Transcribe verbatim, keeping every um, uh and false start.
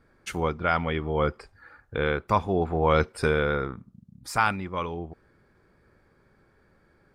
volt, drámai volt, tahó volt, szánnivaló volt.